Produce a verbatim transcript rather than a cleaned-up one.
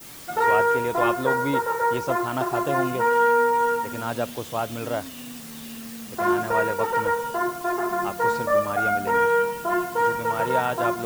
स्वाद के लिए तो आप लोग भी ये सब खाना खाते होंगे, लेकिन आज आपको स्वाद मिल रहा है, लेकिन आने वाले वक्त में आपको सिर्फ बीमारियां मिलेंगी। जो बीमारियां आज आप